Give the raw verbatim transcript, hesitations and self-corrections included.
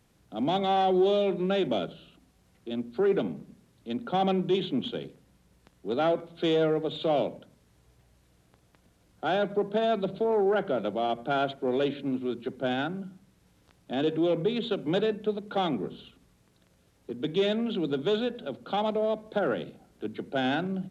Among our world neighbors, in freedom, in common decency, without fear of assault. I have prepared the full record of our past relations with Japan, and it will be submitted to the Congress. It begins with the visit of Commodore Perry to Japan